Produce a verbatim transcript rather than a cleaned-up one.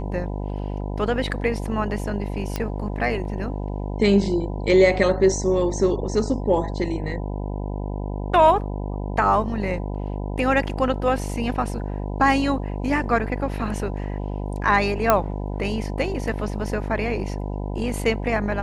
Toda vez que eu preciso tomar uma decisão difícil, eu corro pra ele, entendeu? Entendi. Ele é aquela pessoa, o seu, o seu suporte ali, né? Total, mulher. Tem hora que quando eu tô assim, eu faço, painho, e agora? O que é que eu faço? Aí ele, ó, tem isso, tem isso. Se eu fosse você, eu faria isso. E sempre é a melhor